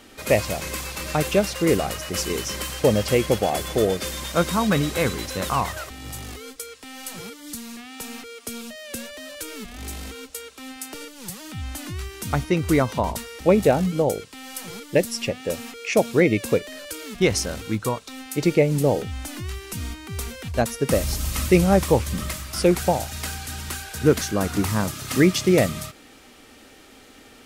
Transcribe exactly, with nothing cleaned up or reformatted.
Better. I just realized this is gonna take a while pause of how many areas there are. I think we are halfway done, lol. Let's check the shop really quick. Yes sir, we got it again, lol. That's the best thing I've gotten so far. Looks like we have reached the end.